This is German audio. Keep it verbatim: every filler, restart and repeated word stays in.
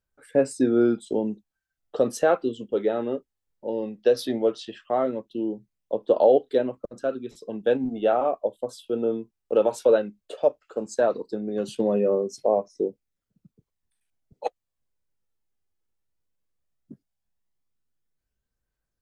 Festivals und Konzerte super gerne. Und deswegen wollte ich dich fragen, ob du, ob du auch gerne auf Konzerte gehst und wenn ja, auf was für einem, oder was war dein Top-Konzert, auf dem du jetzt schon mal ja warst? So.